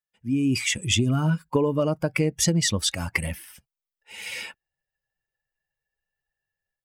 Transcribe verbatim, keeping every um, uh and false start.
V jejichž žilách kolovala také přemyslovská krev.